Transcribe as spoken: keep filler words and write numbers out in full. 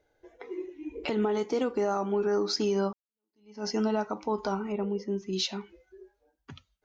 El maletero quedaba muy reducido, la utilización de la capota era muy sencilla.